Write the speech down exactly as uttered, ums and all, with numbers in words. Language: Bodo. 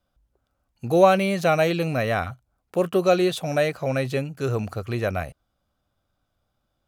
ग'वानि जानाय-लोंनाया पुर्तगाली संनाय-खावनायजों गोहोम खोख्लैजानाय।